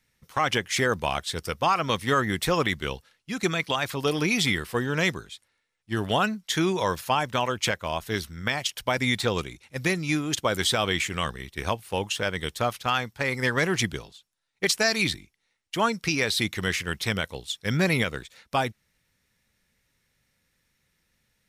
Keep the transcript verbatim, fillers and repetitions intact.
Project ShareBox at the bottom of your utility bill, you can make life a little easier for your neighbors. Your one, two, or five dollar checkoff is matched by the utility and then used by the Salvation Army to help folks having a tough time paying their energy bills. It's that easy. Join P S C Commissioner Tim Echols and many others by